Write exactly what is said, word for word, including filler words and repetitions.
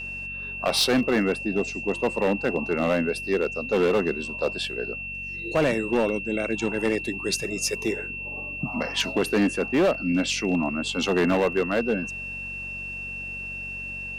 ha sempre investito su questo fronte e continuerà a investire, tanto è vero che i risultati si vedono. Qual è il ruolo della Regione Veneto in questa iniziativa? Beh, su questa iniziativa nessuno, nel senso che Innova Biomed